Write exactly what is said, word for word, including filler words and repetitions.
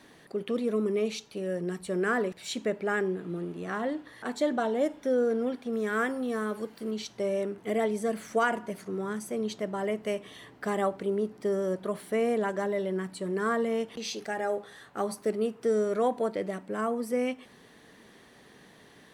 culturii românești naționale și pe plan mondial. Acel balet în ultimii ani a avut niște realizări foarte frumoase, niște balete care au primit trofee la galele naționale și care au, au stârnit ropote de aplauze.